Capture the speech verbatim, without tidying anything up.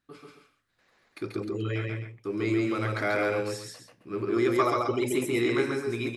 Que eu também tomei uma na cara. Eu ia falar, tomei sem querer, mas ninguém